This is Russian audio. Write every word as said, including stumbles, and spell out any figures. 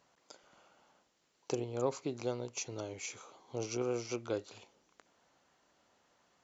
тренировки для начинающих жиросжигатель